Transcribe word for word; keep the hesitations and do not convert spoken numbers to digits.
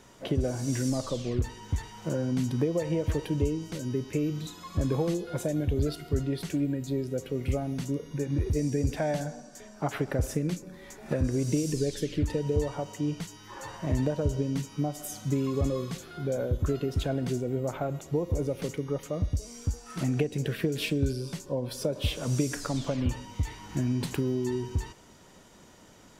Killer and remarkable. And they were here for two days and they paid, and the whole assignment was just to produce two images that would run in the entire Africa scene. And we did, we executed, they were happy. And that has been, must be one of the greatest challenges I've ever had, both as a photographer and getting to fill shoes of such a big company and to